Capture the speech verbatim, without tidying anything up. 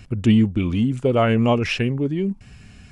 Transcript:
But do you believe that I am not ashamed with you?